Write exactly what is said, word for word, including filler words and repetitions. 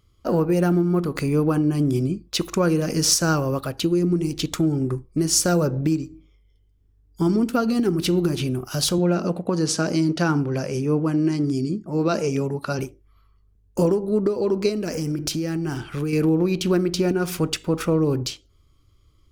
Obeera mu mmotoka ey'obwannannyini kikutwalira essaawa wakati w'emu n'ekitundu n'essaawa bbiri. Omuntu agenda mu kibuga kino asobola okukozesa entambula ey'obwannannyini oba ey'olukale. Oluguudo olugenda e Mityana lwe lwo oluyitibwa Mityana Fort Portal Road.